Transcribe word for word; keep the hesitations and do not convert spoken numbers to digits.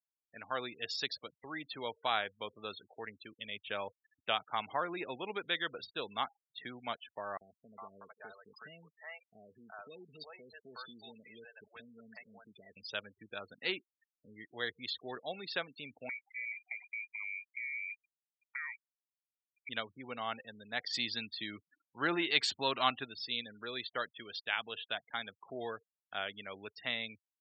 and Harley is six foot three, two oh five. Both of those according to N H L dot com. Harley a little bit bigger, but still not too much far off from a guy like Chris Letang, uh, who played his first full season with the Penguins in two thousand seven, two thousand eight, where he scored only seventeen points. You know, he went on in the next season to really explode onto the scene and really start to establish that kind of core. Uh, you know, Letang,